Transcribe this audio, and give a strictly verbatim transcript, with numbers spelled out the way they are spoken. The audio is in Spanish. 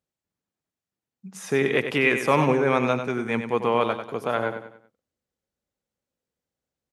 Sí, es que son muy demandantes de tiempo todas las cosas